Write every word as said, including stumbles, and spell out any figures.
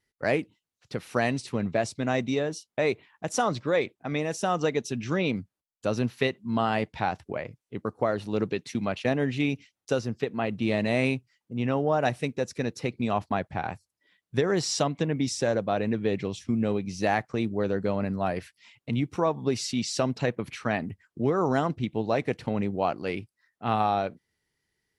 right? To friends, to investment ideas. Hey, that sounds great. I mean, it sounds like it's a dream. Doesn't fit my pathway. It requires a little bit too much energy. Doesn't fit my D N A. And you know what? I think that's going to take me off my path. There is something to be said about individuals who know exactly where they're going in life. And you probably see some type of trend. We're around people like a Tony Whatley, uh,